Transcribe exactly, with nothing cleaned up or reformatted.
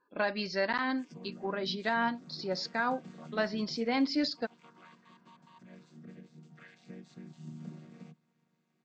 revisaran i corregiran, si escau, les incidències que